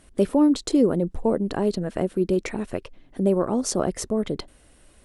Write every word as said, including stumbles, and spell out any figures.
They formed, too, an important item of everyday traffic, and they were also exported.